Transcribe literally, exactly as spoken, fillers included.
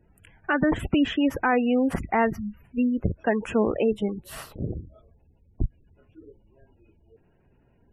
Other species are used as weed control agents.